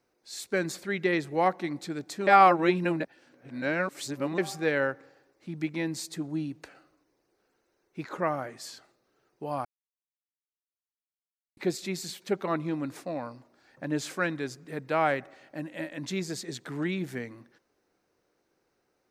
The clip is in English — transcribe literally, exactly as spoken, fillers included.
spends three days walking to the tomb, and lives there, he begins to weep. He cries. Why? Because Jesus took on human form, and his friend has, had died, and, and Jesus is grieving